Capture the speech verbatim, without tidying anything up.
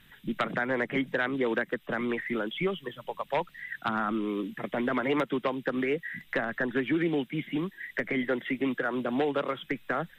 i per tant en aquell tram hi haurà aquest tram més silenciós, més a poc a poc. Um, per tant demanem a tothom també que, que ens ajudi moltíssim, que aquell doncs, sigui un tram de molt de respecte